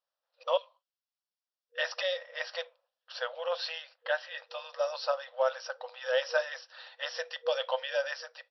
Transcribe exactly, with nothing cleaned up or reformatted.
No, es que, es que seguro sí, casi en todos lados sabe igual esa comida. Esa es, ese tipo de comida de ese tipo